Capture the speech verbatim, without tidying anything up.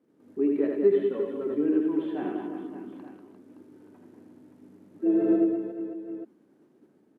we get this sort of a beautiful sound.